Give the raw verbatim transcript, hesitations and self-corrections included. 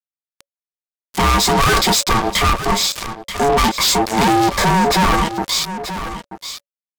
There's a latest on campus who makes some new cool times.